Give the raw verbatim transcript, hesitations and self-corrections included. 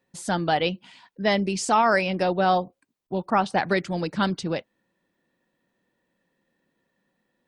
somebody, then be sorry and go, well, we'll cross that bridge when we come to it.